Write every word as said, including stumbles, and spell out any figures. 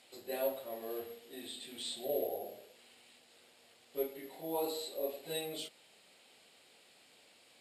the downcomer is too small, but because of things